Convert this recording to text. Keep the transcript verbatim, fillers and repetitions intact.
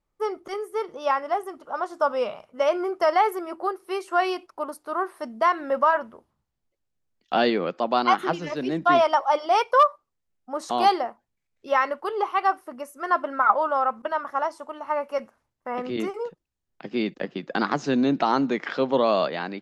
لازم تنزل، يعني لازم تبقى ماشي طبيعي، لان انت لازم يكون في شوية كوليسترول في الدم برضو. ايوه طبعا انا لازم حاسس يبقى ان فيه انت. شوية، لو قلته اه مشكلة. يعني كل حاجة في جسمنا بالمعقولة، وربنا ما خلقش كل حاجة كده. فهمتني؟ اكيد اكيد اكيد، انا حاسس ان انت عندك خبرة يعني